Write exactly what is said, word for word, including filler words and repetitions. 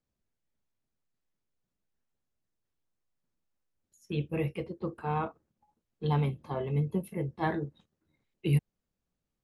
Sí, pero es que te toca lamentablemente enfrentarlos.